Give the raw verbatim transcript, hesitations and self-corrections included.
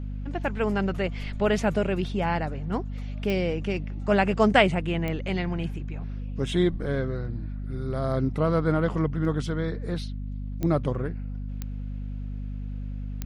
Empezar preguntándote por esa torre vigía árabe, ¿no? Que, que con la que contáis aquí en el en el municipio. Pues sí, eh, la entrada de Narejo lo primero que se ve es una torre.